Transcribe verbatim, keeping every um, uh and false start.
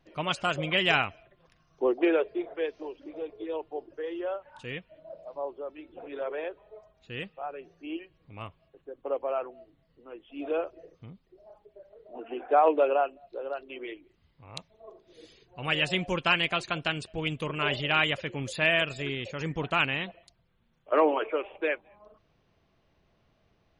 Com estàs, Minguella? Doncs pues mira, estic bé, tu. Estic aquí al Pompeia, sí, amb els amics Miravet, sí, pare i fill. Home. Estem preparant un, una gira mm. musical de gran, de gran nivell. Ah. Home, ja és important, eh, que els cantants puguin tornar a girar i a fer concerts, i això és important, eh? Bueno, això estem.